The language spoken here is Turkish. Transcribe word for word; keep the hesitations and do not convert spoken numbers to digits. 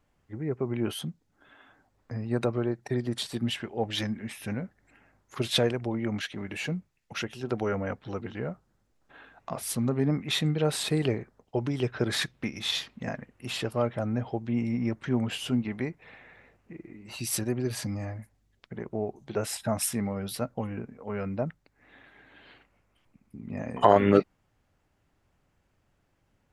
gibi yapabiliyorsun. E, ya da böyle teriyle çizilmiş bir objenin üstünü fırçayla boyuyormuş gibi düşün. O şekilde de boyama yapılabiliyor. Aslında benim işim biraz şeyle, hobiyle karışık bir iş. Yani iş yaparken de hobiyi yapıyormuşsun gibi e, hissedebilirsin yani. Böyle o biraz şanslıyım o yüzden, o, o yönden. Yani Anladım.